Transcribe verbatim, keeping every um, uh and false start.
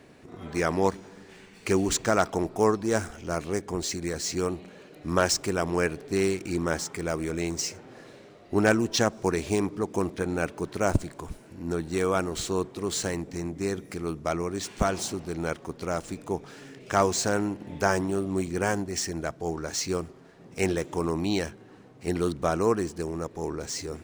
de amor que busca la concordia, la reconciliación, más que la muerte y más que la violencia. Una lucha, por ejemplo, contra el narcotráfico nos lleva a nosotros a entender que los valores falsos del narcotráfico causan daños muy grandes en la población, en la economía, en los valores de una población.